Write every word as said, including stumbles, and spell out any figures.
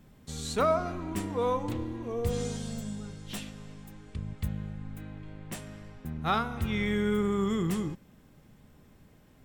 So much are you